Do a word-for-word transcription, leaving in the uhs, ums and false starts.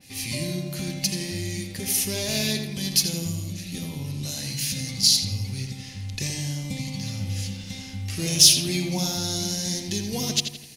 If you could take a fragment of your life and slow it down enough, press rewind and watch